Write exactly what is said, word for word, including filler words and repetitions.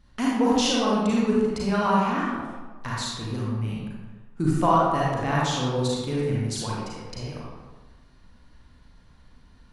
"And what shall I do with the tail I have?" asked the young mink, who thought that the bachelor was to give him his white tail.